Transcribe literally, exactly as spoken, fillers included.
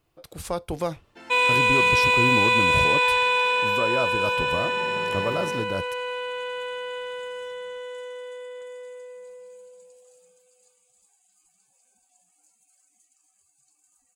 תקופה טובה. הריביות בשוק היו מאוד נמוכות, והיה אווירה טובה, אבל אז לדעתי...